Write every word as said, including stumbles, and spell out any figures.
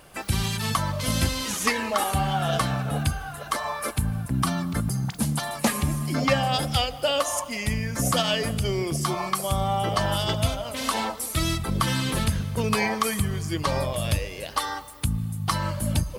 Zima ya atas kisah itu semua Unilu Yuzimoy